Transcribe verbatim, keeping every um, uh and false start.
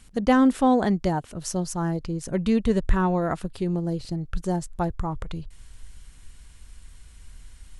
The downfall and death of societies are due to the power of accumulation possessed by property.